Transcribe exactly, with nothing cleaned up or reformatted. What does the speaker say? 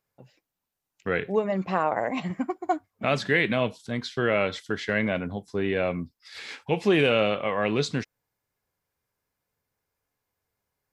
of right women power. That's great. No, thanks for uh, for sharing that, and hopefully, um, hopefully the our listeners